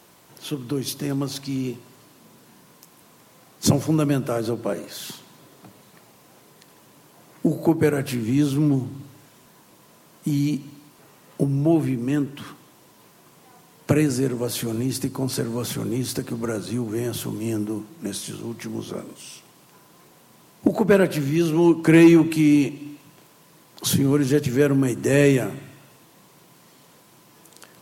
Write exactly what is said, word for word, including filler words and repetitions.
sobre dois temas que são fundamentais ao país: o cooperativismo e o movimento preservacionista e conservacionista que o Brasil vem assumindo nestes últimos anos. O cooperativismo, creio que os senhores já tiveram uma ideia